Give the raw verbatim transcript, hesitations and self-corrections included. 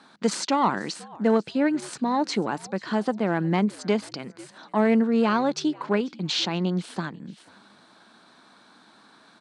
The stars, though appearing small to us because of their immense distance, are in reality great and shining suns.